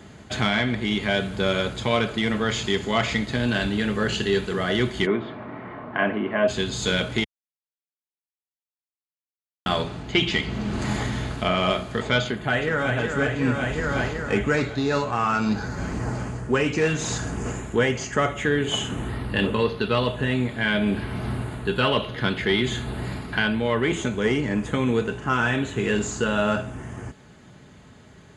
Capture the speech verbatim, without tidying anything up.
Time he had uh, taught at the University of Washington and the University of the Ryukyus, and he has his uh, P H D now teaching. Uh, Professor Taira has written a great deal on wages, wage structures in both developing and developed countries, and more recently, in tune with the times, he has uh,